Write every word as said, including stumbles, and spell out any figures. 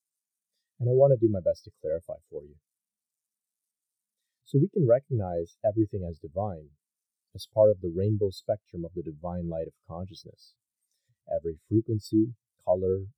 And I want to do my best to clarify for you. So we can recognize everything as divine, as part of the rainbow spectrum of the divine light of consciousness. Every frequency, color,